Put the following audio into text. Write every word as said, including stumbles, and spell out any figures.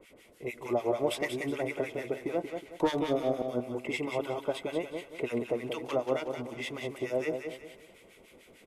Eh, colaboramos en la inflación invertida, como en muchísimas otras ocasiones que el Ayuntamiento colabora con muchísimas entidades